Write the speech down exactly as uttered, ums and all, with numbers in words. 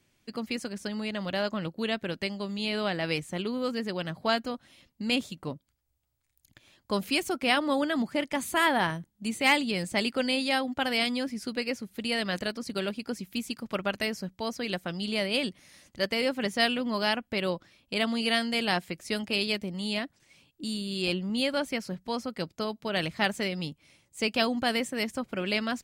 Yo confieso que soy muy enamorada con locura, pero tengo miedo a la vez. Saludos desde Guanajuato, México. Confieso que amo a una mujer casada, dice alguien. Salí con ella un par de años y supe que sufría de maltratos psicológicos y físicos por parte de su esposo y la familia de él. Traté de ofrecerle un hogar, pero era muy grande la afección que ella tenía y el miedo hacia su esposo, que optó por alejarse de mí. Sé que aún padece de estos problemas,